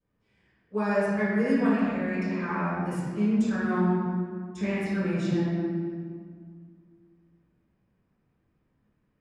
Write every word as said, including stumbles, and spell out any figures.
was I really wanted Harry to have this internal transformation